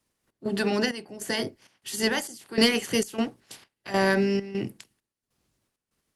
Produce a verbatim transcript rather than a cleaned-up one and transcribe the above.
ou demander des conseils. Je sais pas si tu connais l'expression. euh,